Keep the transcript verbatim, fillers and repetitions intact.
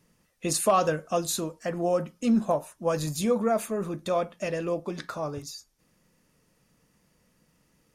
His father, also Edward Imhoff, was a geographer who taught at a local college.